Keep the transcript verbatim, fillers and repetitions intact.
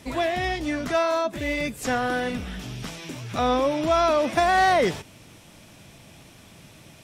When you go big time. Oh, whoa, hey!